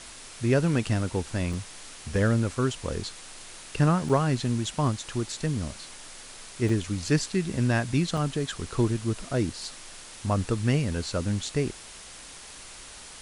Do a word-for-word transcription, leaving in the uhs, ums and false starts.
The other mechanical thing, there in the first place, cannot rise in response to its stimulus. It is resisted in that these objects were coated with ice, month of May in a southern state.